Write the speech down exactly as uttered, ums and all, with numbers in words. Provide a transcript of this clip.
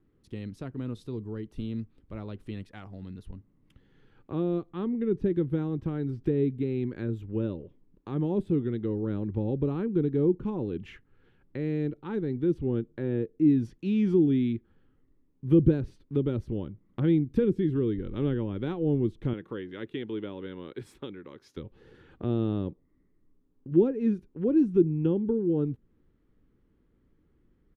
this game. Sacramento's still a great team, but I like Phoenix at home in this one. Uh, I'm going to take a Valentine's Day game as well. I'm also going to go round ball, but I'm going to go college. And I think this one uh, is easily the best the best one. I mean, Tennessee's really good. I'm not going to lie. That one was kind of crazy. I can't believe Alabama is the underdog still. Uh, what is what is the number one